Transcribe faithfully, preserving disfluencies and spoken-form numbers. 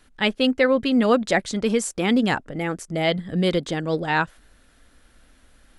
"I think there will be no objection to his standing up," announced Ned, amid a general laugh.